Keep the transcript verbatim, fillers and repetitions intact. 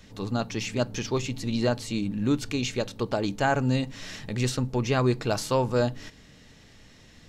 To znaczy świat przyszłości cywilizacji ludzkiej, świat totalitarny, gdzie są podziały klasowe.